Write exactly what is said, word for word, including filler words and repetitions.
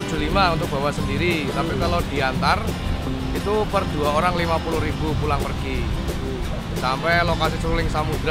tujuh puluh lima untuk bawa sendiri, hmm. tapi kalau diantar itu per dua orang lima puluh ribu pulang pergi sampai lokasi Suling Samudra.